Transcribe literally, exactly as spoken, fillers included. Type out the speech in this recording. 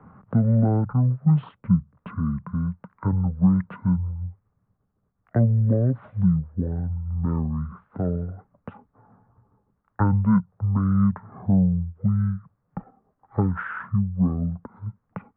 The letter was dictated and written, a lovely one, Mary thought, and it made her weep as she wrote it.